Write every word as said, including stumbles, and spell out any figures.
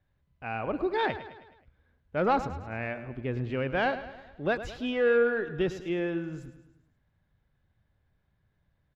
Uh, what a cool guy. That was awesome. I hope you guys enjoyed that. Let's hear, this is